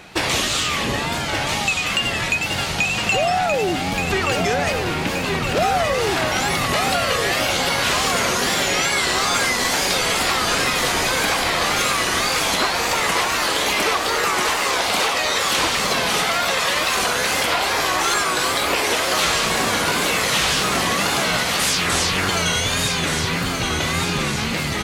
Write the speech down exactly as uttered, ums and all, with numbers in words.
Feeling good.